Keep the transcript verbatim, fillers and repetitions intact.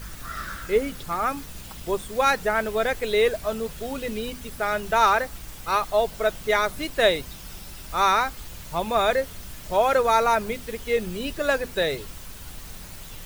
एहिठाम पोसुआ जानवरक लेल अनुकूल नीति शानदार आ अप्रत्याशित अछि आ हमर खढ़वाला मित्रके नीक लगतै।